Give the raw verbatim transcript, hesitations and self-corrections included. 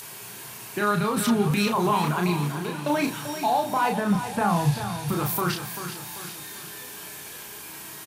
There are those who will be alone. I mean, literally all by themselves for the first